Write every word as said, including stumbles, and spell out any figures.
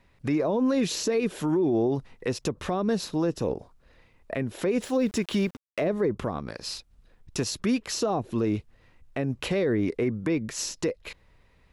The only safe rule is to promise little, and faithfully to keep every promise, to speak softly, and carry a big stick.